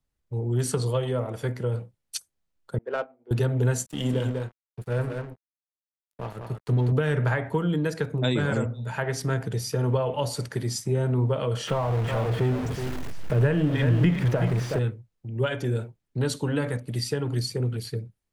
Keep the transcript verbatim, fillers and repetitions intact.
ولسه صغير على فكرة، كان بيلعب جنب ناس تقيلة، فاهم؟ كنت منبهر بحاجة، كل الناس كانت ايوه منبهرة ايوه. بحاجة اسمها كريستيانو بقى، وقصة كريستيانو بقى والشعر ومش عارف ايه. فده ال- البيك بتاع كريستيانو الوقت ده، الناس كلها كانت كريستيانو كريستيانو كريستيانو.